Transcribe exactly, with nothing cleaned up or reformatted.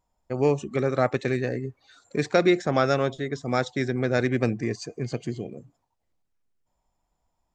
वो गलत राह पे चली जाएगी। तो इसका भी एक समाधान होना चाहिए कि समाज की जिम्मेदारी भी बनती है इस- इन सब चीजों में।